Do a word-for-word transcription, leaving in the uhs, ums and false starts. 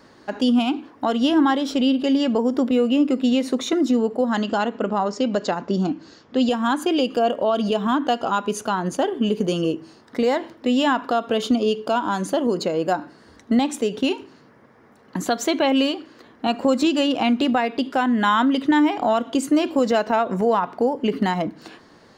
आती हैं और ये हमारे शरीर के लिए बहुत उपयोगी हैं क्योंकि ये सूक्ष्म जीवों को हानिकारक प्रभाव से बचाती हैं। तो यहाँ से लेकर और यहाँ तक आप इसका आंसर लिख देंगे। क्लियर? तो ये आपका प्रश्न एक का आंसर हो जाएगा। नेक्स्ट देखिए, सबसे पहले खोजी गई एंटीबायोटिक का नाम लिखना है और किसने खोजा था वो आपको लिखना है।